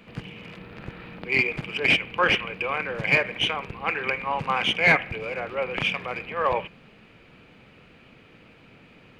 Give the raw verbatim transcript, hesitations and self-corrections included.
be in a position of personally doing or having some underling on my staff do it. I'd rather somebody in your office